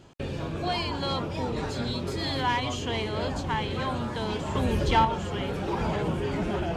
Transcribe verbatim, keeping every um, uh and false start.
为了普及自来水而采用的塑胶水壶。